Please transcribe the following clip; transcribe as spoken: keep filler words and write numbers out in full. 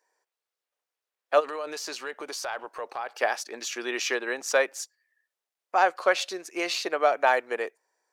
Hello everyone, this is Rick with the CyberPro Podcast. Industry leaders share their insights. Five questions-ish in about nine minutes.